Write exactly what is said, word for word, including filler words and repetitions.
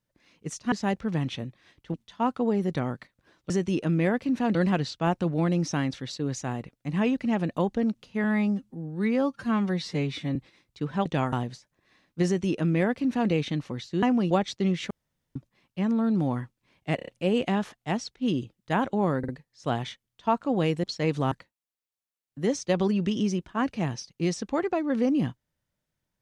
It's time to decide prevention, to talk away the dark. Visit the American Foundation to learn how to spot the warning signs for suicide and how you can have an open, caring, real conversation to help our lives. Visit the American Foundation for Suicide Week. Watch the new short and learn more at afsp.org slash talk away the save lock. This W B E Z podcast is supported by Ravinia.